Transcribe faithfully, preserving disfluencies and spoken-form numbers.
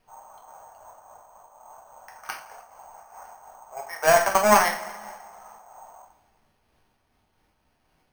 We'll be back in the morning.